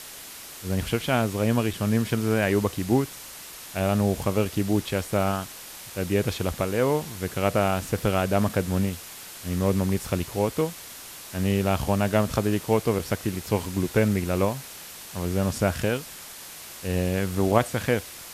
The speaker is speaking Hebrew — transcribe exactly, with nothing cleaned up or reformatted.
אז אני חושב שהזרעים הראשונים של זה היו בקיבוץ. היה לנו חבר קיבוץ שעשה את הדיאטה של הפלאו, וקרא את הספר האדם הקדמוני. אני מאוד ממליץ לך לקרוא אותו. אני לאחרונה גם התחלתי לקרוא אותו, והפסקתי לצרוך גלוטן בגללו, אבל זה נושא אחר. והוא רץ יחף.